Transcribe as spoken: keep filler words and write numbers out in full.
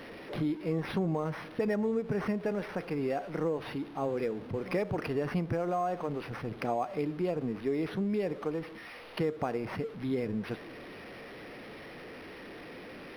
Y en sumas tenemos muy presente a nuestra querida Rosy Abreu. ¿Por qué? Porque ella siempre hablaba de cuando se acercaba el viernes, y hoy es un miércoles que parece viernes.